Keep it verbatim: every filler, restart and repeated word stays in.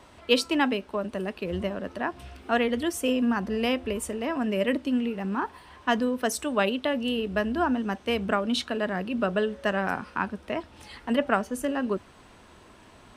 ಎಷ್ಟು ದಿನ ಬೇಕು ಅಂತೆಲ್ಲ ಕೇಳಿದೆ ಅವ್ರ ಹತ್ರ. ಅವ್ರು ಹೇಳಿದ್ರು ಸೇಮ್ ಅದರಲ್ಲೇ ಪ್ಲೇಸಲ್ಲೇ ಒಂದು ಎರಡು ತಿಂಗಳು ಇಡಮ್ಮ, ಅದು ಫಸ್ಟು ವೈಟಾಗಿ ಬಂದು ಆಮೇಲೆ ಮತ್ತೆ ಬ್ರೌನಿಷ್ ಕಲರ್ ಆಗಿ ಬಬಲ್ ಥರ ಆಗುತ್ತೆ. ಅಂದರೆ ಪ್ರಾಸೆಸ್ ಎಲ್ಲ ಗೊತ್ತು